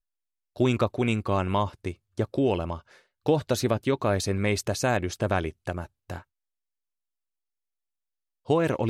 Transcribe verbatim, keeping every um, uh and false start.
Kuinka kuninkaan mahti ja kuolema kohtasivat jokaisen meistä säädystä välittämättä. Hoer oli